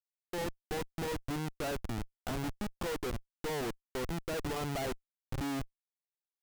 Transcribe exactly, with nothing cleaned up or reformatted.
small small green cycles, and we fit call them sods for inside one light blue